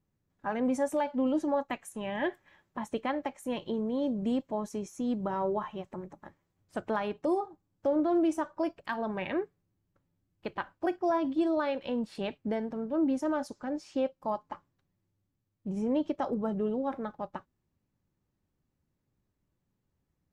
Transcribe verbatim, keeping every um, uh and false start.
Kalian bisa select dulu semua teksnya. Pastikan teksnya ini di posisi bawah ya teman-teman. Setelah itu, teman-teman bisa klik elemen. Kita klik lagi line and shape dan teman-teman bisa masukkan shape kotak. Di sini kita ubah dulu warna kotak.